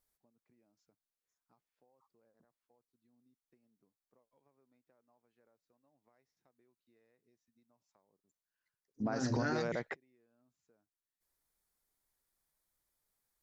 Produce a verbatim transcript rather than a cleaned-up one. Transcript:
quando criança. A foto era a foto de um Nintendo. Provavelmente a nova geração não vai saber o que é esse dinossauro. Mas quando eu era criança,